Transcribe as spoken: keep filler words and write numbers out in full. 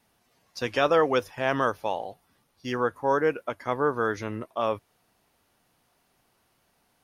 Together with Hammerfall, he recorded a cover version of